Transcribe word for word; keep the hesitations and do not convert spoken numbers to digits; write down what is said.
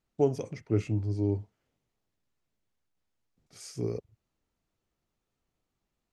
wir uns ansprechen. So, das, äh,